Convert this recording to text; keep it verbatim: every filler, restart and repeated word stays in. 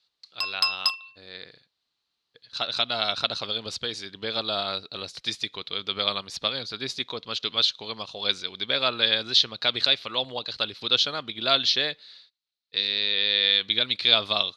על ה... אחד, אחד החברים בספייס דיבר על, ה, על הסטטיסטיקות, הוא מדבר על המספרים, סטטיסטיקות, מה, ש, מה שקורה מאחורי זה. הוא דיבר על זה שמכבי חיפה לא אמורה לקחת אליפות השנה בגלל ש... בגלל מקרה עבר.